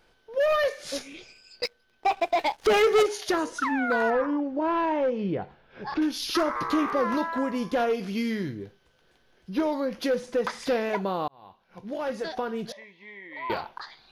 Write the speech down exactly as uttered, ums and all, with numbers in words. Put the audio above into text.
What? There is just no way! The shopkeeper, look what he gave you! You're just a scammer! Why is it funny to you?